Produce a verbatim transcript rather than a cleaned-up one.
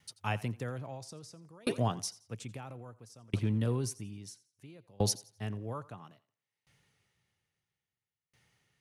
I think there are also some great ones, but you got to work with somebody who knows these vehicles and work on it.